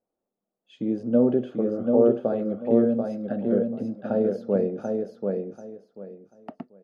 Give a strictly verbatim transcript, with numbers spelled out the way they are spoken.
She is noted for her horrifying appearance and her impious ways.